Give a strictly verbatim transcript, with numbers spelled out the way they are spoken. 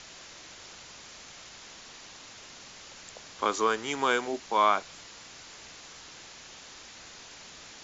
позвони моему папе